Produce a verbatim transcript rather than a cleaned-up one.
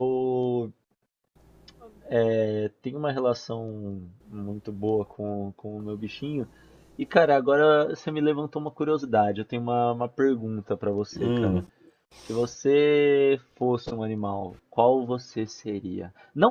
eu é, tenho uma relação muito boa com, com o meu bichinho. E, cara, agora você me levantou uma curiosidade. Eu tenho uma, uma pergunta pra você, Hum. cara. Se você fosse um animal, qual você seria? Não